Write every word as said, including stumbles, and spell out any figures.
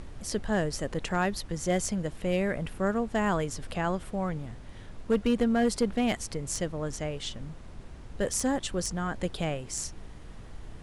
Suppose that the tribes possessing the fair and fertile valleys of California would be the most advanced in civilization, but such was not the case.